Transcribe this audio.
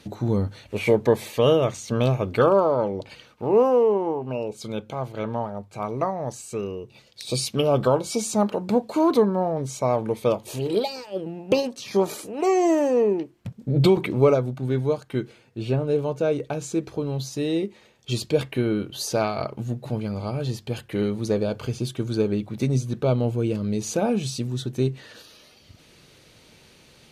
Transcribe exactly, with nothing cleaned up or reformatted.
Du coup, euh, je peux faire Smeagol. Oh, mais ce n'est pas vraiment un talent, c'est... Ce Smeagol, c'est simple, beaucoup de monde savent le faire. Vilain bête chaufflue. Donc voilà, vous pouvez voir que j'ai un éventail assez prononcé. J'espère que ça vous conviendra, j'espère que vous avez apprécié ce que vous avez écouté. N'hésitez pas à m'envoyer un message si vous souhaitez...